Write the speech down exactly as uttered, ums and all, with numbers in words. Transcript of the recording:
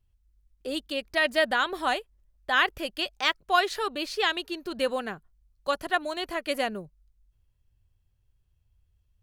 এই কেকটার যা দাম হয় তার থেকে এক পয়সাও বেশি আমি কিন্তু দেবো না! কথাটা মনে থাকে যেন!